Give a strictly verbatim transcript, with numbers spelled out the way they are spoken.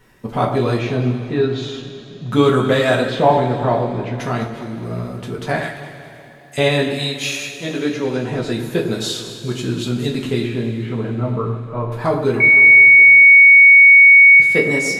The population is good or bad at solving the problem that you're trying to, uh, to attack. And each individual then has a fitness, which is an indication, usually a number, of how good it is. Fitness